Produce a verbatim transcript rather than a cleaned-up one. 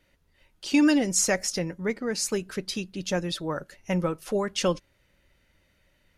Cumin and Sexton rigorously critiqued each other's work and wrote four children's books.